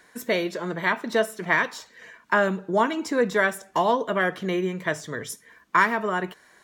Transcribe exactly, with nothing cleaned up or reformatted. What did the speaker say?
this page on the behalf of Just-A-Patch, um, wanting to address all of our Canadian customers. I have a lot of